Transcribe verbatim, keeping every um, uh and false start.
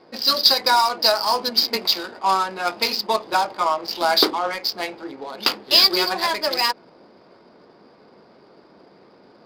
Still check out uh, Alden's picture on uh, facebook.com slash rx931. And we, we have will an have the wrap.